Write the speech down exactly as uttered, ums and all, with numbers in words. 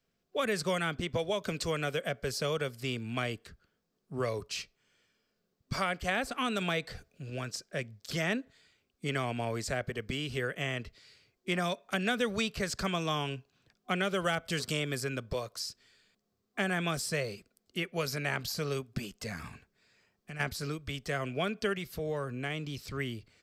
What is going on, people? Welcome to another episode of the Mike Roach podcast. On the mic once again. You know, I'm always happy to be here. And, you know, another week has come along. Another Raptors game is in the books. And I must say, it was an absolute beatdown. An absolute beatdown. one thirty-four ninety-three